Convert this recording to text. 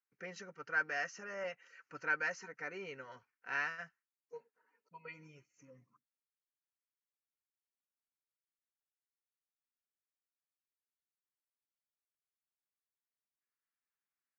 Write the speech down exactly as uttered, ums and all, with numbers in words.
penso che potrebbe essere, potrebbe essere carino, eh? Co- Come inizio.